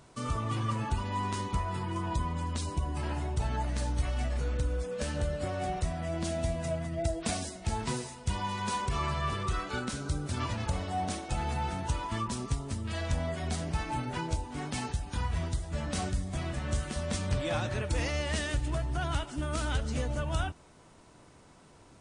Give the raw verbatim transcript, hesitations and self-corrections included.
የአገር ቤት ወጣት ናት የተዋ